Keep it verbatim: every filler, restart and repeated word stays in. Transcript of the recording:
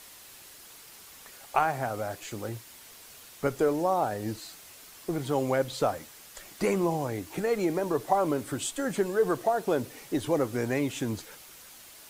I have, actually. But they're lies. Look at his own website. Dane Lloyd, Canadian Member of Parliament for Sturgeon River Parkland, is one of the nation's